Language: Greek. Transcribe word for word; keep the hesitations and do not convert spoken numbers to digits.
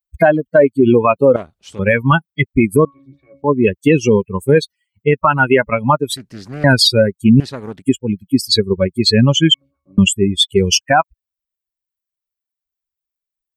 επτά λεπτά η κιλοβατόρα στο ρεύμα, επιδότηση σε εφόδια και ζωοτροφές, επαναδιαπραγμάτευση της νέας κοινής αγροτικής πολιτικής της Ευρωπαϊκής Ένωσης, γνωστής και ως ΚΑΠ,